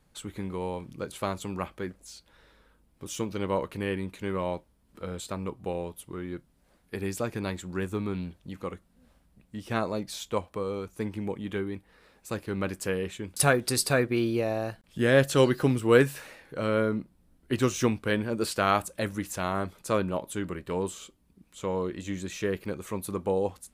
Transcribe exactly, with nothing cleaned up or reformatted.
So we can go, let's find some rapids. But something about a Canadian canoe or uh, stand-up boards where you, it is like a nice rhythm, and you've got to, you can't like stop uh, thinking what you're doing. It's like a meditation. To- does Toby... Uh... Yeah, Toby comes with. Um, he does jump in at the start every time. I tell him not to, but he does. So he's usually shaking at the front of the boat.